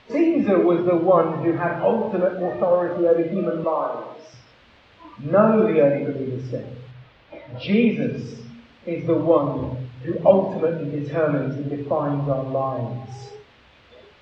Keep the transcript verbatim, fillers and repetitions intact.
Caesar was the one who had ultimate authority over human lives. No, the early believers said. Jesus is the one who ultimately determines and defines our lives.